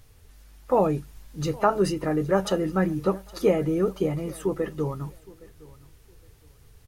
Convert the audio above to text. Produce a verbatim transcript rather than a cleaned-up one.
Poi, gettandosi tra le braccia del marito, chiede e ottiene il suo perdono.